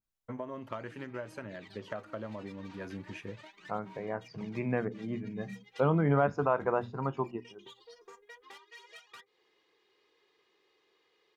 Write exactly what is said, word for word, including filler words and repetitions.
Sen bana onun tarifini bir versene ya. Bir de kağıt kalem alayım, onu bir yazayım köşeye. Kanka yaz şimdi, dinle beni, iyi dinle. Ben onu üniversitede arkadaşlarıma çok yapıyordum.